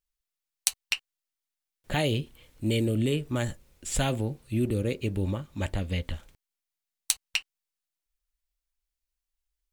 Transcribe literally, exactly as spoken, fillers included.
Kae neno le ma Tsavo yudore e boma ma Taveta.